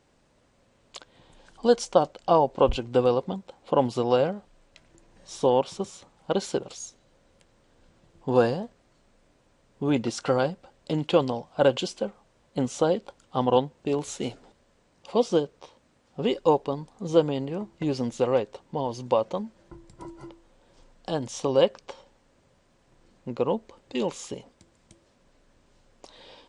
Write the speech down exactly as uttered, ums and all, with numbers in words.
Let's start our project development from the layer Sources Receivers, where we describe internal register inside Amron P L C. For that, we open the menu using the right mouse button and select Group P L C.